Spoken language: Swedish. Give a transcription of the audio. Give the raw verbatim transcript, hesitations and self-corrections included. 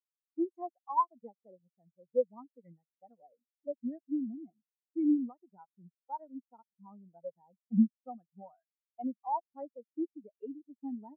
We test all the jet-setting essentials you'll want for your next getaway, like European linen, premium luggage options, buttery soft Italian leather bags, and so much more. And it's all priced at fifty to eighty percent less